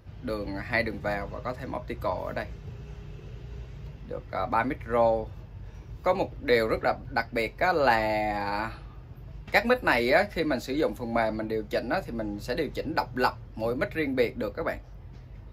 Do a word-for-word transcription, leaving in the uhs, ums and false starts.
đường hai đường vào và có thêm optical ở đây, được uh, ba micro. Có một điều rất là đặc biệt á, là các mic này á, khi mình sử dụng phần mềm mình điều chỉnh á, thì mình sẽ điều chỉnh độc lập mỗi mic riêng biệt được các bạn.